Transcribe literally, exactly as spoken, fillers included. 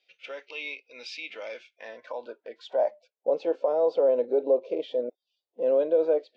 directly in the C drive and called it extract. Once your files are in a good location, in Windows X